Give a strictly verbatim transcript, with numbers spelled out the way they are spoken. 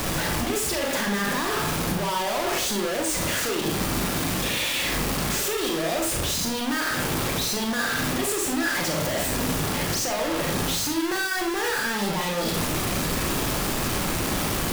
Mister Tanaka while he was free. Free is hima, hima. This is not adjective. So, hima na aida ni.